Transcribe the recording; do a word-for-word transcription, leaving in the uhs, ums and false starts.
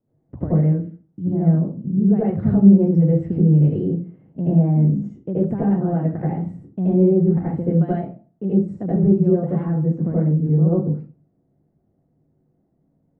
point of, you know, you guys coming into this community, and it's gotten a lot of press, and it is impressive, but it's a big deal to have the support of your local